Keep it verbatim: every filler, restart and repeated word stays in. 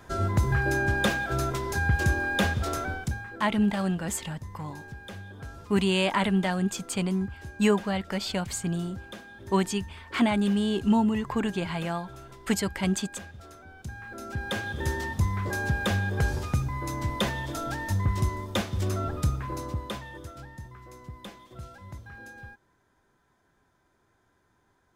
아름다운 것을 얻고 우리의 아름다운 지체는 요구할 것이 없으니 오직 하나님이 몸을 고르게 하여 부족한 지체